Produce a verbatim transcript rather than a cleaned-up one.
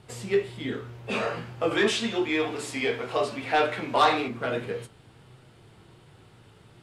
See it here. Eventually you'll be able to see it because we have combining predicates.